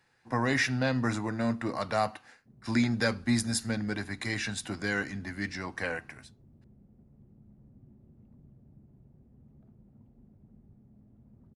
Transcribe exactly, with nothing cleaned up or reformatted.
Corporation members were known to adopt cleaned-up businessman modifications to their individual characters.